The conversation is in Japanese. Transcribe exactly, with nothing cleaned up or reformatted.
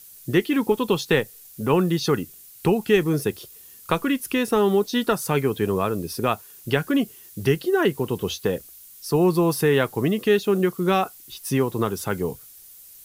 できることとして論理処理、統計分析、確率計算を用いた作業というのがあるんですが、逆にできないこととして創造性やコミュニケーション力が必要となる作業、